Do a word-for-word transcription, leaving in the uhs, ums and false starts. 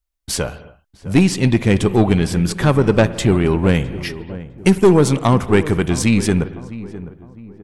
Sir, these indicator organisms cover the bacterial range. If there was an outbreak of a disease in the